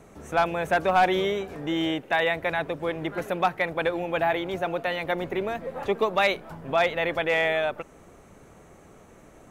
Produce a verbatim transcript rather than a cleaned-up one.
Selama satu hari ditayangkan ataupun dipersembahkan kepada umum pada hari ini, sambutan yang kami terima cukup baik, baik daripada